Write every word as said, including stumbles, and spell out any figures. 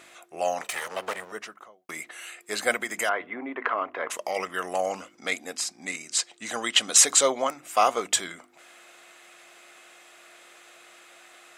Lawn Care. My buddy Richard Coley is going to be the guy you need to contact for all of your lawn maintenance needs. You can reach him at six oh one, five oh two,